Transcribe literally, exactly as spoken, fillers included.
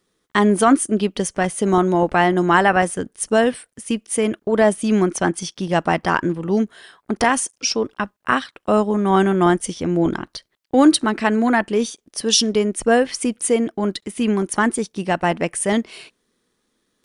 Ansonsten gibt es bei Simon Mobile normalerweise zwölf, siebzehn oder siebenundzwanzig Gigabyte Datenvolumen und das schon ab acht Euro neunundneunzig im Monat. Und man kann monatlich zwischen den zwölf, siebzehn und siebenundzwanzig Gigabyte wechseln.